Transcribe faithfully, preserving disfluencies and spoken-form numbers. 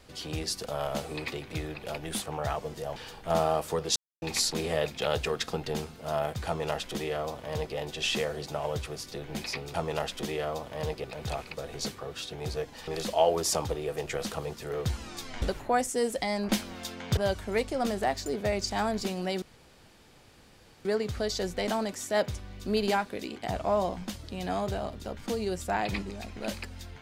Keys, uh, who debuted a new summer album deal. Uh, for the students, we had uh, George Clinton uh, come in our studio and again just share his knowledge with students and come in our studio and again and talk about his approach to music. I mean, there's always somebody of interest coming through. The courses and the curriculum is actually very challenging. They really push us. They don't accept mediocrity at all. You know, they'll, they'll pull you aside and be like, look,